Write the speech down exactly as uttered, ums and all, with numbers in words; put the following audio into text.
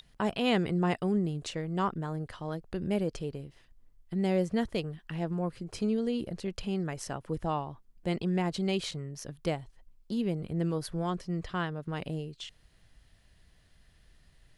I am in my own nature not melancholic but meditative, and there is nothing I have more continually entertained myself withal than imaginations of death, even in the most wanton time of my age.